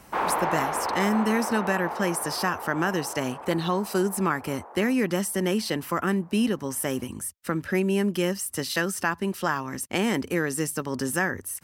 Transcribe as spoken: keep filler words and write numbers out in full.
It's the best, and there's no better place to shop for Mother's Day than Whole Foods Market. They're your destination for unbeatable savings, from premium gifts to show-stopping flowers and irresistible desserts.